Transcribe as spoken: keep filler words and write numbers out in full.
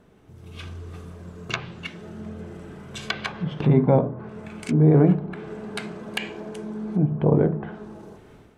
Just take a bearing, install it.